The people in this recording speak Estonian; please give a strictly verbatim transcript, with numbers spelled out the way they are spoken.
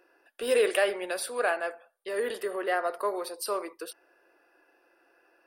Piiril käimine suureneb ja üldjuhul jäävad kogused soovitust.